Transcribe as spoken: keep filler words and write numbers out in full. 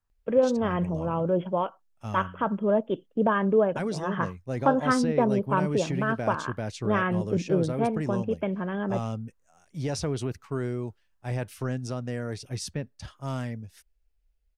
เรื่อง It's งาน time ของเรา alarm. โดยเฉพาะตัก Um, ทำธุรกิจที่บ้านด้วยแบ I บ was เนี้ยค่ะ lonely. Like ค่อน I'll, I'll ข้าง say, จะมี like ควา when ม I was เสี่ยง shooting มาก The กว่า Bachelor, งา Bachelorette, น and all those อื่น shows, ๆ I เช่ was น pretty คนที่ lonely. เป็นพนักงานบัญ Um, yes, I was with crew. I had friends on there. I, I spent time